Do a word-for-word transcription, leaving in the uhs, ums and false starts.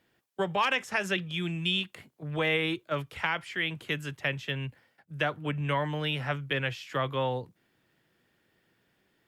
robotics has a unique way of capturing kids' attention that would normally have been a struggle.